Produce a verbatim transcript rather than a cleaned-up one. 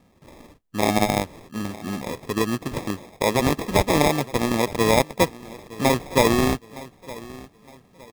Não, não, seria muito difícil. Obviamente que dá pra não, mas também em outras épocas, mas isso aí